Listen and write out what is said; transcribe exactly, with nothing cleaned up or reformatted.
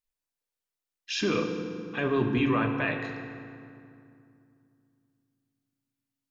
Sure, I will be right back.